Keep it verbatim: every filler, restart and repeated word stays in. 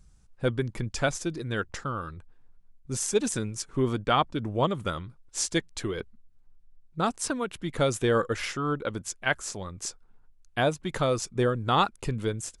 have been contested in their turn, the citizens who have adopted one of them stick to it, not so much because they are assured of its excellence, as because they are not convinced